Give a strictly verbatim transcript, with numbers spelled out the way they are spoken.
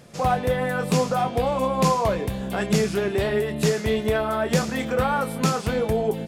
Полезу домой, не жалейте меня, я прекрасно живу.